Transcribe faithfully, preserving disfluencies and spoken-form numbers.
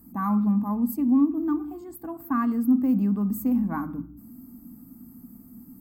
Tal João Paulo segundo não registrou falhas no período observado.